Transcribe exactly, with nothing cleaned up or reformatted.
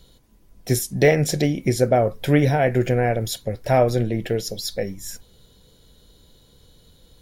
This density is about three hydrogen atoms per thousand liters of space.